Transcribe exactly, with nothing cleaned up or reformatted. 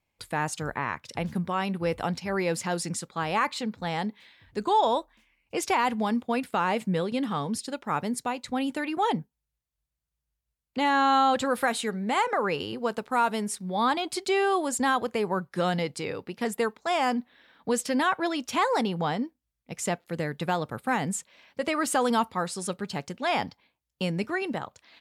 Faster Act. And combined with Ontario's Housing Supply Action Plan, the goal is to add one point five million homes to the province by twenty thirty-one. Now, to refresh your memory, what the province wanted to do was not what they were gonna do, because their plan was to not really tell anyone, except for their developer friends, that they were selling off parcels of protected land in the Greenbelt.